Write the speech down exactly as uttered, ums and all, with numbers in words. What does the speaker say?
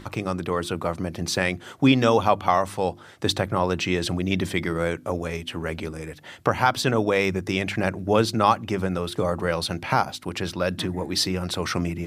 knocking on the doors of government and saying, we know how powerful this technology is and we need to figure out a way to regulate it, perhaps in a way that the internet was not given those guardrails in past, which has led to what we see on social media.